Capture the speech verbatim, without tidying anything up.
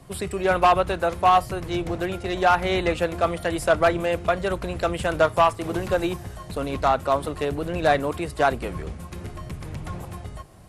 सीटूं ॾियण बाबति दरख़्वास्त जी ॿुधणी थी रही आहे। इलेक्शन कमिश्नर जी सरबराही में पंज रुकनी कमीशन दरख़्वास्त जी ॿुधणी कंदी। सोनी इताद काउंसिल खे ॿुधणी लाइ नोटिस जारी कयो वियो।